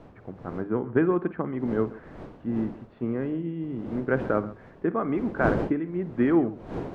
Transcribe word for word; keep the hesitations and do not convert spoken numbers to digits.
de comprar, mas eu, vez ou outra, eu tinha um amigo meu que, que tinha e me emprestava. Teve um amigo, cara, que ele me deu